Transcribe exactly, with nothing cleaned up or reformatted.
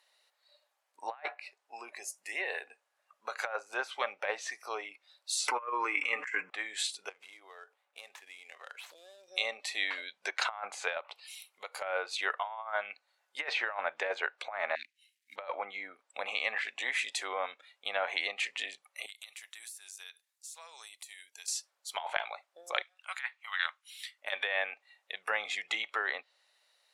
like Lucas did, because this one basically slowly introduced the viewer into the universe, mm-hmm. into the concept, because you're on, yes, you're on a desert planet, but when you when he introduced you to him, you know, he introduced he introduces it slowly to this small family. Mm-hmm. It's like, okay, here we go, and then it brings you deeper in.